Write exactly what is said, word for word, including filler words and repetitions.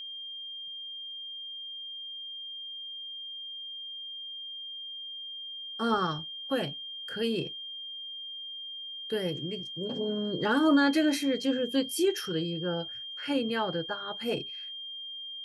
啊，会可以。对你，嗯，然后呢，这个是就是最基础的一个配料的搭配，